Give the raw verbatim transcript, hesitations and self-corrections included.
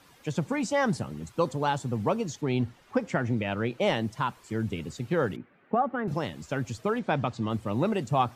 Just a free Samsung that's built to last with a rugged screen, quick charging battery, and top-tier data security. Qualifying plans start at just thirty-five bucks a month for unlimited talk,